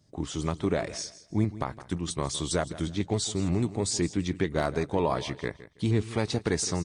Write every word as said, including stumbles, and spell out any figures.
Cursos naturais. O impacto dos nossos hábitos de consumo no conceito de pegada ecológica, que reflete a pressão